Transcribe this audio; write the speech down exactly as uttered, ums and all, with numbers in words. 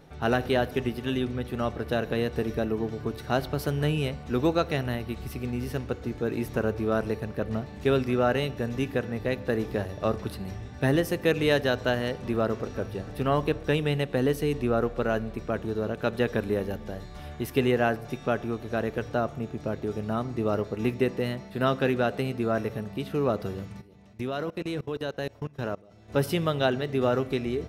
हालांकि आज के डिजिटल युग में चुनाव प्रचार का यह तरीका लोगों को कुछ खास पसंद नहीं है। लोगों का कहना है कि किसी की निजी संपत्ति पर इस तरह दीवार लेखन करना केवल दीवारें गंदी करने का एक तरीका है और कुछ नहीं। पहले से कर लिया जाता है दीवारों पर कब्जा। चुनाव के कई महीने पहले से ही दीवारों पर राजनीतिक पार्टियों द्वारा कब्जा कर लिया जाता है। इसके लिए राजनीतिक पार्टियों के कार्यकर्ता अपनी अपनी पार्टियों के नाम दीवारों पर लिख देते हैं। चुनाव करीब आते ही दीवार लेखन की शुरुआत हो जाती है। दीवारों के लिए हो जाता है खून खराबा। पश्चिम बंगाल में दीवारों के लिए